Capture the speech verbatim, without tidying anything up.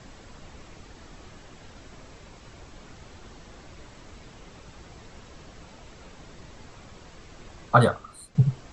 ありゃ。